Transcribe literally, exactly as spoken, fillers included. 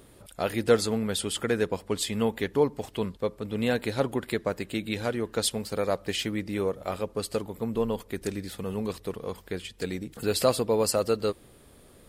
اغه در زموږ محسوس کړي د خپل سینو کې ټول پښتون په دنیا کې هر ګډ کې پاتې کېږي هر یو کس موږ سره رابطه شوی دی او هغه پستر کو کوم دوه نوخ کې تللی دي سونه زونګ اختر او کې چې تللی دي زستاسو په وساته د